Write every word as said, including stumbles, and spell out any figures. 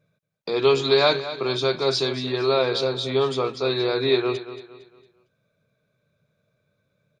Erosleak presaka zebilela esan zion saltzaileari erosteko.